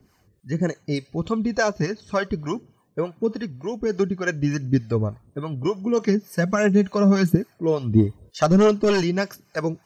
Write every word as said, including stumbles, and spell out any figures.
যেখানে এই প্রথমটিতে আছে ছয়টি গ্রুপ এবং প্রতিটি গ্রুপে দুটি করে ডিজিট বিদ্যমান এবং গ্রুপগুলোকে সেপারেটেড করা হয়েছে ক্লোন দিয়ে। সাধারণত লিনাক্স এবং